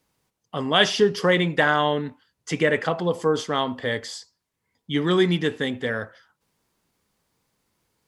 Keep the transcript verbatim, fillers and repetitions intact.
unless you're trading down to get a couple of first round picks, you really need to think there.